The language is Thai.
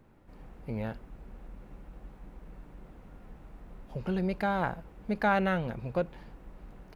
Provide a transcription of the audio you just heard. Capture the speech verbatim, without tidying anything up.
อย่างเงี้ยผมก็เลยไม่กล้าไม่กล้านั่งอ่ะผมก็